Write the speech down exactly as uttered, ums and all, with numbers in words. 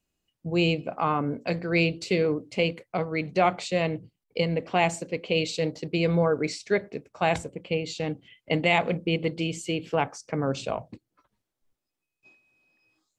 We've um, agreed to take a reduction in the classification to be a more restricted classification, and that would be the D C Flex Commercial.